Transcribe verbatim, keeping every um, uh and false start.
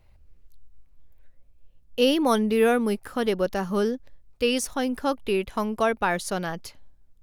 এই মন্দিৰৰ মুখ্য দেৱতা হ'ল তেইছ সংখ্যক তীৰ্থংকৰ পাৰ্শ্বনাথ।